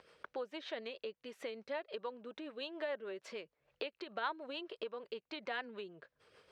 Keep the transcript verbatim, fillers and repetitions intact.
পজিশনে একটি সেন্টার এবং দুটি উইঙ্গার রয়েছে, একটি বাম উইং এবং একটি ডান উইং।